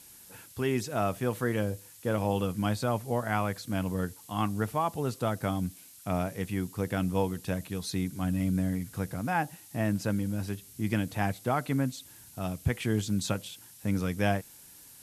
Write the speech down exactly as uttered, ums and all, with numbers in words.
please uh, feel free to get a hold of myself or Alex Mandelberg on Riffopolis dot com. Uh, if you click on Vulgar Tech, you'll see my name there. You can click on that and send me a message. You can attach documents, uh, pictures, and such things like that.